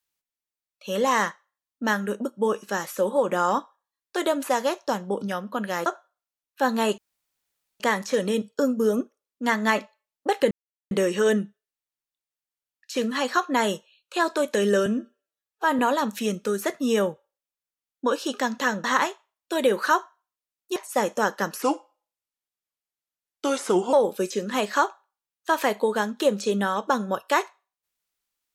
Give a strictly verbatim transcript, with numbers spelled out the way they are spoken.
Thế là, mang nỗi bực bội và xấu hổ đó, tôi đâm ra ghét toàn bộ nhóm con gái lớp, và ngày càng trở nên ương bướng, ngang ngạnh, bất cần đời hơn. Trứng hay khóc này theo tôi tới lớn, và nó làm phiền tôi rất nhiều. Mỗi khi căng thẳng hãi, tôi đều khóc, như giải tỏa cảm xúc. Tôi xấu hổ với trứng hay khóc, và phải cố gắng kiềm chế nó bằng mọi cách.